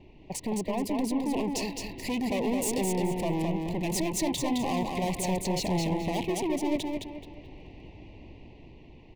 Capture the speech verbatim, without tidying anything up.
Das können Sie bei uns untersuchen und kriegen bei uns im, vom Präventionszentrum auch gleichzeitig ein Beratungsangebot.